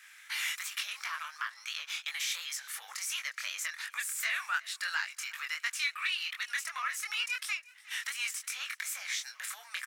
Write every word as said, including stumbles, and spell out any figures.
But he came down on Monday in a chaise and four to see the place, and was so much delighted with it that he agreed with Mister Morris immediately that he is to take possession before Mick